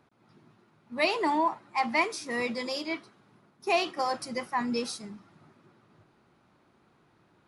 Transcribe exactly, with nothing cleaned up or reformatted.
Reno Aventure donated Keiko to the foundation.